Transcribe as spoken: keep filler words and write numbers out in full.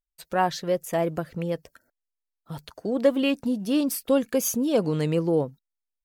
— спрашивает царь Бахмет. «Откуда в летний день столько снегу намело?»